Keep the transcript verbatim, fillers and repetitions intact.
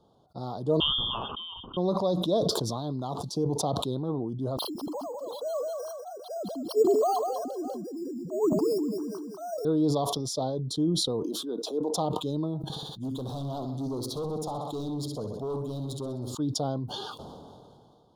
Uh, I don't, don't look like yet because I am not the tabletop gamer, but we do have... areas off to the side too, so if you're a tabletop gamer, you can hang out and do those tabletop games, play board games during the free time.